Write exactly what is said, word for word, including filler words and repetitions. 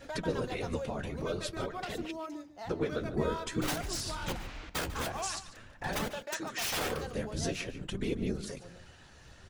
Stability in the party was portentous. The women were too nice, depressed, and too sure of their position to be amusing.